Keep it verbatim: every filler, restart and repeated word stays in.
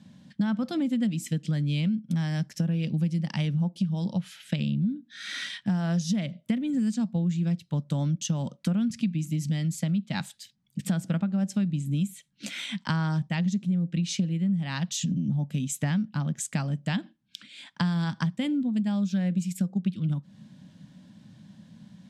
No a potom je teda vysvetlenie, ktoré je uvedené aj v Hockey Hall of Fame, že termín sa začal používať po tom, čo toronský biznismen Sammy Taft chcel spropagovať svoj biznis a takže k nemu prišiel jeden hráč, hokejista, Alex Caleta a, a ten povedal, že by si chcel kúpiť u ňoho